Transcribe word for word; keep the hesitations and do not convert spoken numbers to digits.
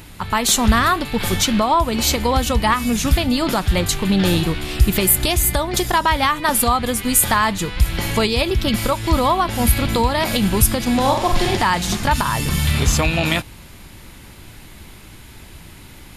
Apaixonado por futebol, ele chegou a jogar no juvenil do Atlético Mineiro e fez questão de trabalhar nas obras do estádio. Foi ele quem procurou a construtora em busca de uma oportunidade de trabalho. Esse é um momento